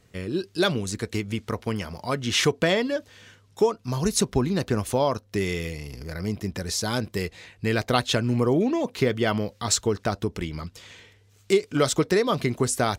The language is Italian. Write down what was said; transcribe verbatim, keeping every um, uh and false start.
eh, la musica che vi proponiamo oggi. Chopin con Maurizio Pollina pianoforte, veramente interessante, nella traccia numero uno che abbiamo ascoltato prima. E lo ascolteremo anche in questa